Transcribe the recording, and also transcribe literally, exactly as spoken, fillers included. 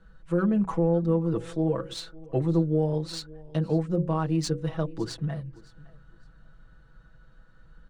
Vermin crawled over the floors, over the walls, and over the bodies of the helpless men.